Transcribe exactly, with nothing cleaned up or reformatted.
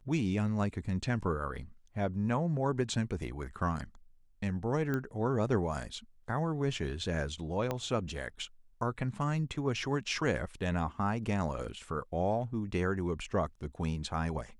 We, unlike a contemporary, have no morbid sympathy with crime. Embroidered or otherwise, our wishes as loyal subjects are confined to a short shrift and a high gallows for all who dare to obstruct the Queen's highway.